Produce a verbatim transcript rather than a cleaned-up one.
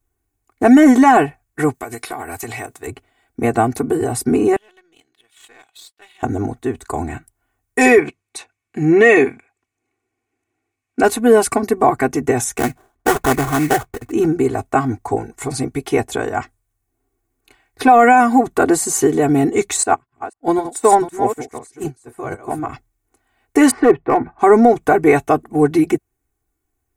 Jag mejlar, ropade Klara till Hedvig, medan Tobias mer eller mindre föste henne mot utgången. Ut! Nu! När Tobias kom tillbaka till desken plockade han bort ett inbillat dammkorn från sin pikétröja. Klara hotade Cecilia med en yxa och något sånt får förstås inte förekomma. Dessutom har de motarbetat vår digital